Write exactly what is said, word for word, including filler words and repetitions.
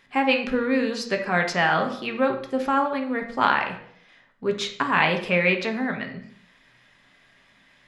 Having perused the cartel, he wrote the following reply, which I carried to Hermann.